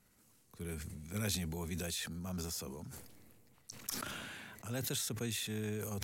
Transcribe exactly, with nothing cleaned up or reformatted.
które wyraźnie było widać, mamy za sobą. Ale też chcę powiedzieć o